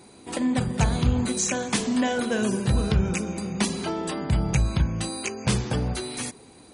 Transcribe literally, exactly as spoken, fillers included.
And I find it's another world.